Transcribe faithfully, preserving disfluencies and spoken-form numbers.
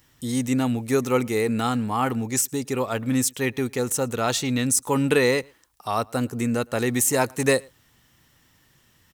ಈ ದಿನ ಮುಗ್ಯೋದ್ರೊಳ್ಗೆ ನಾನ್ ಮಾಡ್ ಮುಗಿಸ್ಬೇಕಿರೋ ಅಡ್ಮಿನಿಸ್ಟ್ರೇಟಿವ್ ಕೆಲ್ಸದ್ ರಾಶಿ ನೆನ್ಸ್ಕೊಂಡ್ರೇ ಆತಂಕ್ದಿಂದ ತಲೆಬಿಸಿ ಆಗ್ತಿದೆ.